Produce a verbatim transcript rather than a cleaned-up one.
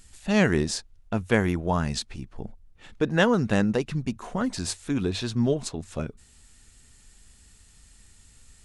Fairies are very wise people, but now and then they can be quite as foolish as mortal folk.